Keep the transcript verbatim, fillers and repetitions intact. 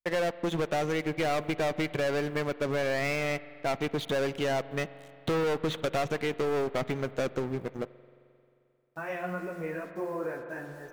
अगर आप कुछ बता सके, क्योंकि आप भी काफ़ी ट्रैवल में मतलब रहे हैं, काफ़ी कुछ ट्रैवल किया आपने, तो कुछ बता सके तो काफ़ी मतलब तो भी मतलब। हाँ यार मतलब मेरा तो रहता है